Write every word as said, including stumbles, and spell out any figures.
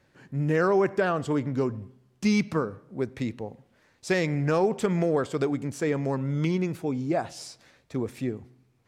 Narrow it down so we can go deeper with people. Saying no to more so that we can say a more meaningful yes to a few.